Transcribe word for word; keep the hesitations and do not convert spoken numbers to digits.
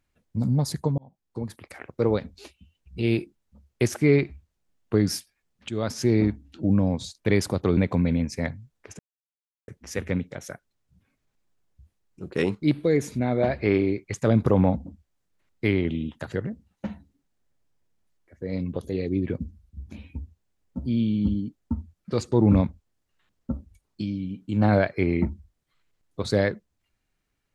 No, no sé cómo, cómo explicarlo, pero bueno, eh, es que, pues, yo hace unos tres, cuatro días de conveniencia que está cerca de mi casa. Ok. Y pues nada, eh, estaba en promo el café Oreo, café en botella de vidrio, y dos por uno. Y, y nada, eh, o sea,